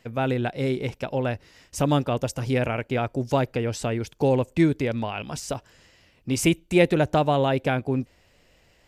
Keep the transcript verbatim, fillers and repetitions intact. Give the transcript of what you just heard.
välillä ei ehkä ole samankaltaista hierarkiaa kuin vaikka jossain just Call of Dutyn maailmassa, niin sitten tietyllä tavalla ikään kuin